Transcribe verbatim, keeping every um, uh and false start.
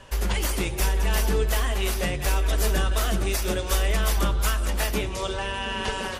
ऐसे का